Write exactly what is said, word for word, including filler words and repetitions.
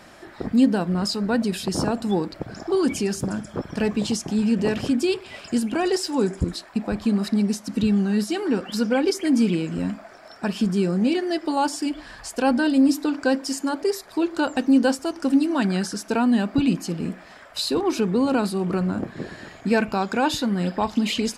Недавно освободившийся от вод. Было тесно. Тропические виды орхидей избрали свой путь и, покинув негостеприимную землю, взобрались на деревья. Орхидеи умеренной полосы страдали не столько от тесноты, сколько от недостатка внимания со стороны опылителей. Все уже было разобрано. Ярко окрашенные, пахнущие